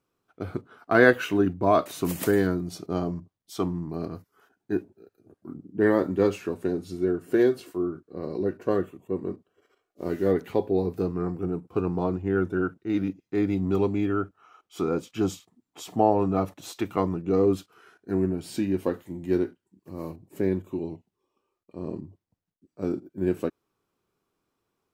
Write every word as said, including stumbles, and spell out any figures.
I actually bought some fans, um, some, uh, it, they're not industrial fans, they're fans for uh, electronic equipment. I got a couple of them, and I'm going to put them on here. They're eighty, eighty millimeter, so that's just small enough to stick on the goes. And we're going to see if I can get it uh, fan cool. Um, uh, and if I